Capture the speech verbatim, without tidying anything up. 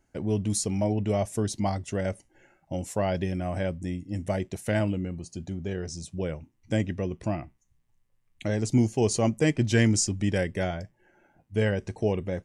We'll do some, we'll do our first mock draft on Friday, and I'll have the invite the family members to do theirs as well. Thank you, Brother Prime. All right, let's move forward. So I'm thinking Jameis will be that guy there at the quarterback